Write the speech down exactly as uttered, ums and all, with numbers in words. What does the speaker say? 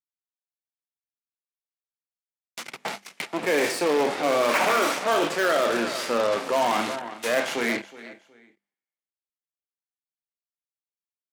Okay, so uh, part of, part of the tear-out is uh, gone. They actually